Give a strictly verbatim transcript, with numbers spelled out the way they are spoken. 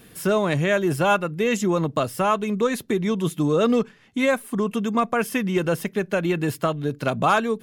A ação é realizada desde o ano passado em dois períodos do ano e é fruto de uma parceria da Secretaria de Estado de Trabalho